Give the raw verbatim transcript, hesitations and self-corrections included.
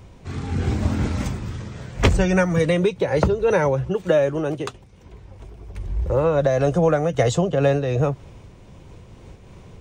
xê năm thì anh em biết chạy sướng cái nào rồi, nút đề luôn anh chị. Đó, đề lên cái vô lăng nó chạy xuống chạy lên liền không.